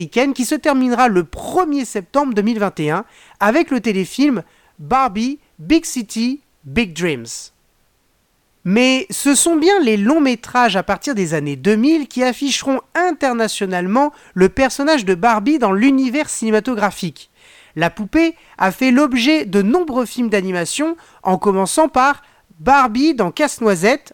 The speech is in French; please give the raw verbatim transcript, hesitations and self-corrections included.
américaine qui se terminera le premier septembre deux mille vingt et un avec le téléfilm Barbie Big City, Big Dreams. Mais ce sont bien les longs métrages à partir des années deux mille qui afficheront internationalement le personnage de Barbie dans l'univers cinématographique. La poupée a fait l'objet de nombreux films d'animation, en commençant par Barbie dans Casse-Noisette